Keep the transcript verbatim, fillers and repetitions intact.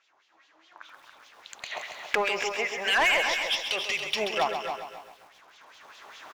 То есть ты знаешь, что ты дура?